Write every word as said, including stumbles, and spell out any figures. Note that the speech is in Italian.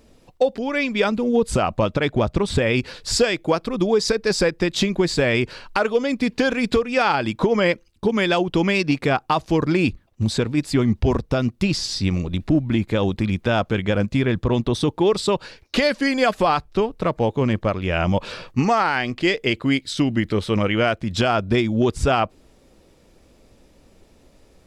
oppure inviando un WhatsApp al tre quattro sei sei quattro due sette sette cinque sei. Argomenti territoriali come, come l'automedica a Forlì, un servizio importantissimo di pubblica utilità per garantire il pronto soccorso. Che fine ha fatto? Tra poco ne parliamo. Ma anche, e qui subito sono arrivati già dei WhatsApp,